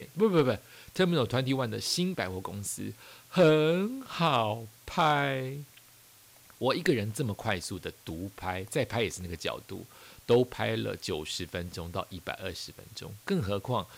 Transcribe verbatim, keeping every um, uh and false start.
不不不 Terminal 二十一的新百货公司很好拍。我一个人这么快速的独拍，再拍也是那个角度，都拍了九十分钟到一百二十分钟，更何况